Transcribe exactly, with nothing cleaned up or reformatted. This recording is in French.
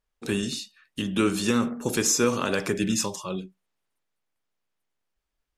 pays, il devient professeur à l'Académie centrale.